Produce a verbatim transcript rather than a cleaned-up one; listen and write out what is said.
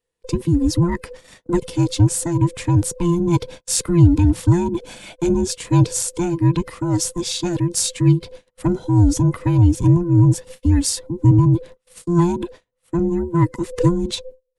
Davina's work would catching sight of Trent's bayonet, screamed and fled, and as Trent staggered across the shattered street, from holes and crannies in the ruins, fierce women fled from their work of pillage.